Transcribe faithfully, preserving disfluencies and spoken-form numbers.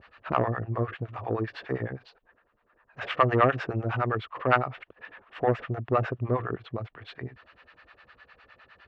power and motion of the holy spheres. As from the artisan the hammer's craft, forth from the blessed motors must proceed.